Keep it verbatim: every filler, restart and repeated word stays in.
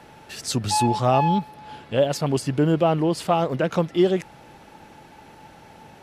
zu Besuch haben. Ja, erstmal muss die Bimmelbahn losfahren und dann kommt Erik